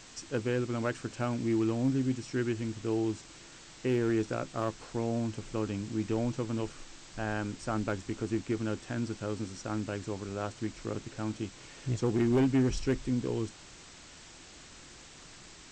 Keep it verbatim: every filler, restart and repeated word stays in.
available in Wexford Town, we will only be distributing to those areas that are prone to flooding. We don't have enough um, sandbags because we've given out tens of thousands of sandbags over the last week throughout the county. Yeah. So we will be restricting those